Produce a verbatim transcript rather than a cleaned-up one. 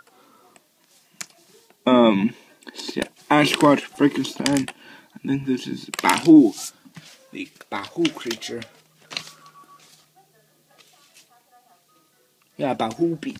Um, yeah, Asquatch, Frankenstein. I think this is Bahu, the Bahu creature. Yeah, Bahu beast.